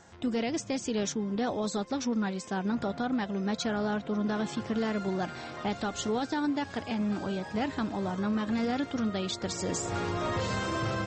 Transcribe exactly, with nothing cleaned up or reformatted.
Düqərəq istəsilə şuunda Azadlıq jurnalistlərinin tatar məqlumət çaraları turundağı fikirləri bullar və tapşırıq ocağında Qur'anın ayətlər həm onların məğnələri turunda iştirsiz.